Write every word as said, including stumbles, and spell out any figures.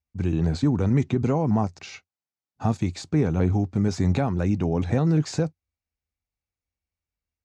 Brynäs gjorde en mycket bra match. Han fick spela ihop med sin gamla idol Henrik Seth.